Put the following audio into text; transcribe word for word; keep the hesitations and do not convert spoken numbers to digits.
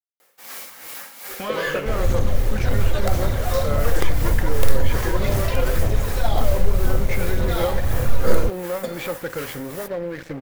Tabii arada üç gün üstümüz var. Yaklaşık bir kilo şekerimiz var. Burada da üç yüz elli gram unla nişasta karışımımız var. Ben bunu ekledim.